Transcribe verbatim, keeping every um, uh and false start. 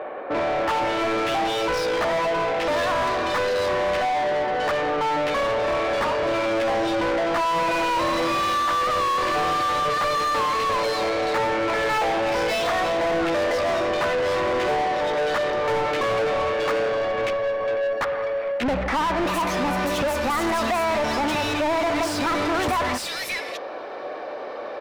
Calling text messages, I know better when they could have been my food up.